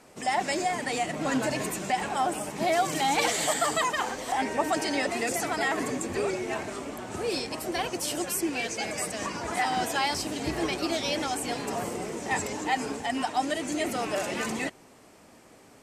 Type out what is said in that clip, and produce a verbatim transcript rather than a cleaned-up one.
Blij ben je dat je gewoon direct bij was? Heel blij. En wat vond je nu het leukste vanavond om te doen? Oei, ik vond eigenlijk het groepsnummer het leukste. Ja. Zo, zo als je verdiepen met iedereen, dat was heel tof. Ja. En, en de andere dingen, zo de, de